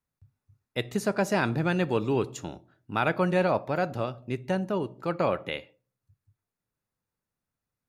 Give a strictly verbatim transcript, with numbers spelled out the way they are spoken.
ଏଥିସକାଶେ ଆମ୍ଭେମାନେ ବୋଲୁଅଛୁଁ, ମାରକଣ୍ଡିଆର ଅପରାଧ ନିତାନ୍ତ ଉତ୍କଟ ଅଟେ ।